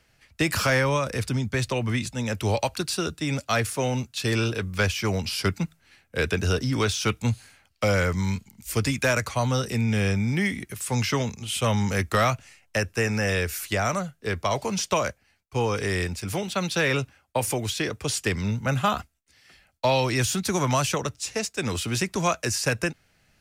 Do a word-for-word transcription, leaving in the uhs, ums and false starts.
Det kræver, efter min bedste overbevisning, at du har opdateret din iPhone til version sytten, den der hedder i O S sytten, øhm, fordi der er der kommet en øh, ny funktion, som øh, gør, at den øh, fjerner øh, baggrundsstøj på øh, en telefonsamtale og fokuserer på stemmen, man har. Og jeg synes, det kunne være meget sjovt at teste nu, så hvis ikke du har sat den